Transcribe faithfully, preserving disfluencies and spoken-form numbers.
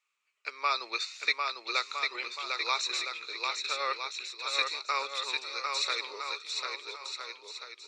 A man with thick man black rimmed glasses, glasses, sitting out on the sidewalk, sidewalk, sidewalk, sidewalk.